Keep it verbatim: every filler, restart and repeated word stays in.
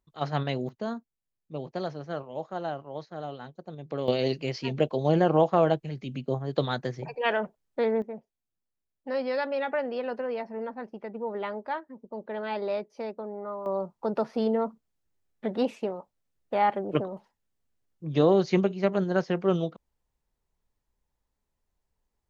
O sea, me gusta, me gusta la salsa roja, la rosa, la blanca también, pero el que siempre como es la roja, ahora que es el típico de tomate, sí. Ah, claro. Sí, sí, sí. No, yo también aprendí el otro día a hacer una salsita tipo blanca, así con crema de leche, con unos, con tocino. Riquísimo. Queda Pero riquísimo. yo siempre quise aprender a hacer, pero nunca